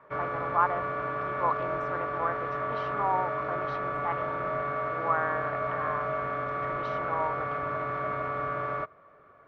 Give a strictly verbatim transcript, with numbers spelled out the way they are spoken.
I know a lot of people in sort of more of the traditional clinician setting or um, traditional like